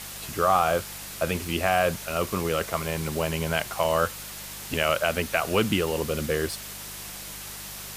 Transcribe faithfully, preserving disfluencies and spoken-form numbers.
to drive. I think if you had an open wheeler coming in and winning in that car, you know, I think that would be a little bit embarrassing.